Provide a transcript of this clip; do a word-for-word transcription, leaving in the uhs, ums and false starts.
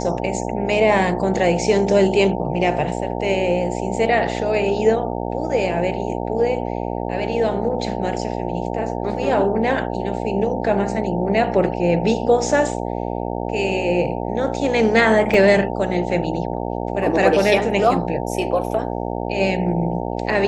Eso es mera contradicción todo el tiempo. Mira, para serte sincera, yo he ido, pude haber ido, pude haber ido a muchas marchas feministas, fui a una y no fui nunca más a ninguna porque vi cosas que no tienen nada que ver con el feminismo. Para, para por ponerte ejemplo? un ejemplo. Sí, porfa. Eh, había